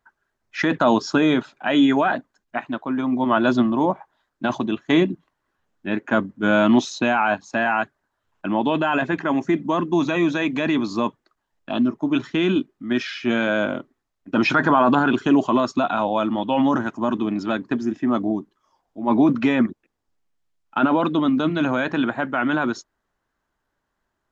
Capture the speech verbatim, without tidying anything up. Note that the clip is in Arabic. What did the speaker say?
شتاء وصيف اي وقت، احنا كل يوم جمعة لازم نروح ناخد الخيل، نركب آه، نص ساعة ساعة. الموضوع ده على فكرة مفيد برضه، زيه زي الجري بالظبط. لأن ركوب الخيل مش آه، أنت مش راكب على ظهر الخيل وخلاص، لا، هو الموضوع مرهق برضه بالنسبة لك، بتبذل فيه مجهود ومجهود جامد. أنا برضه من ضمن الهوايات اللي بحب أعملها بس.